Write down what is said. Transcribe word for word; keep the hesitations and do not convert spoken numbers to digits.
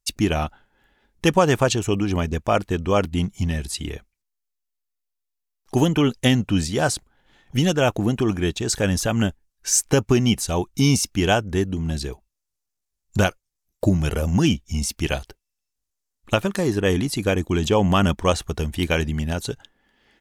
spira, te poate face să o duci mai departe doar din inerție. Cuvântul entuziasm vine de la cuvântul grecesc care înseamnă stăpânit sau inspirat de Dumnezeu. Dar cum rămâi inspirat? La fel ca izraeliții care culegeau mană proaspătă în fiecare dimineață,